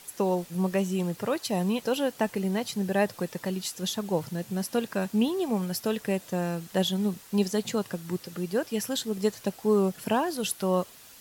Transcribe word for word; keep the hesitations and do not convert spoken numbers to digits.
стол в магазин и прочее, они тоже так или иначе набирают какое-то количество шагов. Но это настолько минимум, настолько это даже ну, не в зачет как будто бы идет. Я слышала где-то такую фразу, что